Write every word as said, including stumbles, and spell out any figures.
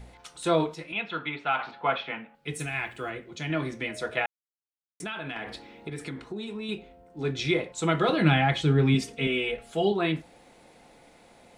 So to answer B-Sox's question, it's an act, right? Which I know he's being sarcastic. It's not an act. It is completely legit. So my brother and I actually released a full-length